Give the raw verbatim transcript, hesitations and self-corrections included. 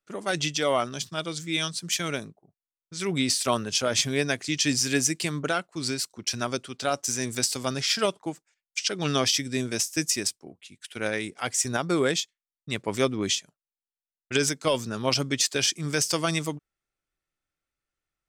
prowadzi działalność na rozwijającym się rynku. Z drugiej strony trzeba się jednak liczyć z ryzykiem braku zysku czy nawet utraty zainwestowanych środków, w szczególności gdy inwestycje spółki, której akcje nabyłeś, nie powiodły się. Ryzykowne może być też inwestowanie w